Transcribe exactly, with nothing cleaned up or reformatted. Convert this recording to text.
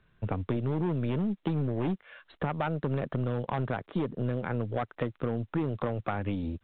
Cầm pì nô rùa miến tinh mũi, Star ban tùm nẹ tùm nông on rạ chiết nâng ăn vọt cách prong priêng krong Paris.